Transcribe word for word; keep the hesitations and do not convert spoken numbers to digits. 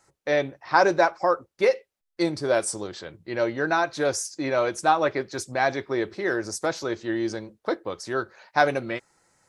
And how did that part get into that solution? You know, you're not just, you know, it's not like it just magically appears, especially if you're using QuickBooks. You're having to make